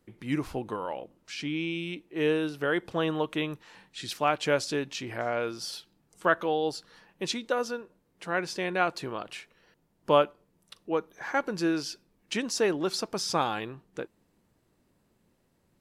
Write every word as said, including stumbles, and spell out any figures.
beautiful girl. She is very plain looking. She's flat-chested. She has freckles, and she doesn't try to stand out too much. But what happens is Jinsei lifts up a sign that